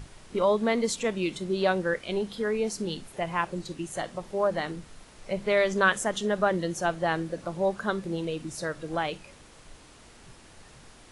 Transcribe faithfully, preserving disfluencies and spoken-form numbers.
The old men distribute to the younger any curious meats that happen to be set before them, if there is not such an abundance of them that the whole company may be served alike.